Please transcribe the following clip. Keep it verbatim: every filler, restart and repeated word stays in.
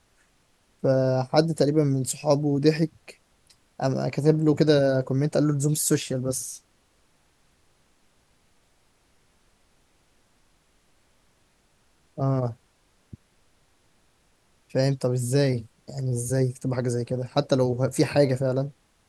فحد تقريبا من صحابه ضحك، قام كاتب له كده كومنت قال له لزوم السوشيال بس. اه فاهم. طب ازاي يعني، ازاي يكتبوا حاجة زي كده حتى لو في حاجة فعلا؟